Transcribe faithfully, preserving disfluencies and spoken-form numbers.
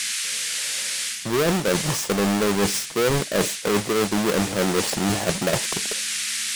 Remember, the cylinder was still as Ogilvy and Henderson had left it.